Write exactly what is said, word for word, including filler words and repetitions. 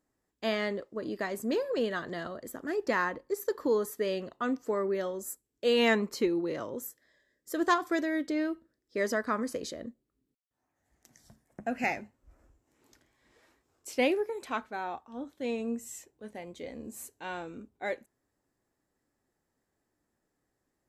And what you guys may or may not know is that my dad is the coolest thing on four wheels and two wheels. So without further ado, here's our conversation. Okay. Today we're going to talk about all things with engines. Um, or